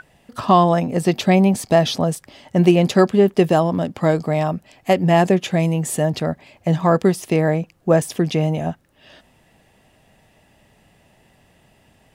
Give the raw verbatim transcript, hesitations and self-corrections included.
Calling is a training specialist in the Interpretive Development Program at Mather Training Center in Harpers Ferry, West Virginia.